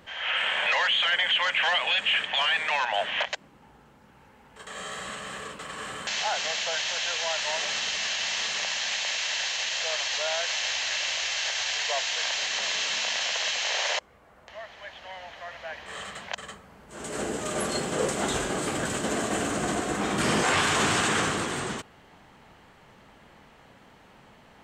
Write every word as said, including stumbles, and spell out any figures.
North sighting switch, Rutledge, line normal. Alright, north sighting switch is line normal. Starting back. About sixty. North switch normal, starting back.